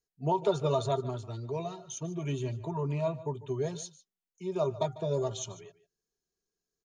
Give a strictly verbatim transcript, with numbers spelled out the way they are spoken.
Moltes de les armes d'Angola són d'origen colonial portuguès i del Pacte de Varsòvia.